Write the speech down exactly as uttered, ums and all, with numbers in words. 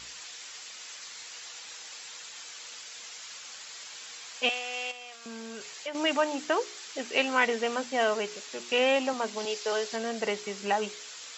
Em, es muy bonito, es- el mar es demasiado bello. Creo que lo más bonito de San Andrés es la vista.